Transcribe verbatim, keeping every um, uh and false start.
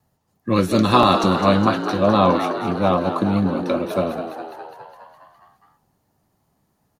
Roedd fy nhad yn rhoi maclo lawr i ddal y cwningod ar y fferm.